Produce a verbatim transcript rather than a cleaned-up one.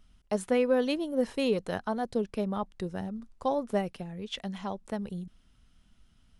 As they were leaving the theatre, Anatole came up to them, called their carriage and helped them in.